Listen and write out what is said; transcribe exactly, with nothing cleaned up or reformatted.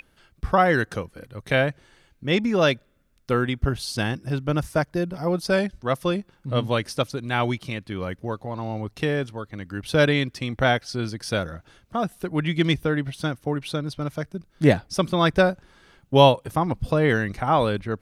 prior to COVID, okay? Maybe like thirty percent has been affected, I would say, roughly, mm-hmm. of like stuff that now we can't do, like work one-on-one with kids, work in a group setting, team practices, et cetera. Probably, th- would you give me thirty percent, forty percent has been affected? Yeah. Something like that? Well, if I'm a player in college or